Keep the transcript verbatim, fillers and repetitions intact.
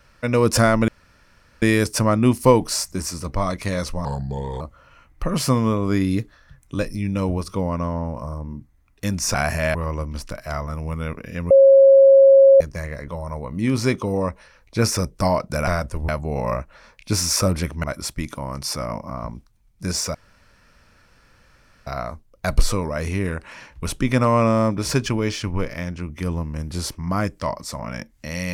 I know what time it is. To my new folks, this is a podcast where I'm uh, personally letting you know what's going on um, inside the world of Mister Allen, whenever anything I got going on with music, or just a thought that I had to have, or just a subject I like to speak on. So um, this uh, uh, episode right here, we're speaking on um, the situation with Andrew Gillum and just my thoughts on it. And